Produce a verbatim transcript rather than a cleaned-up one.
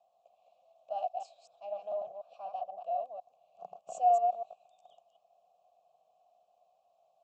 but I don't know how that will go. So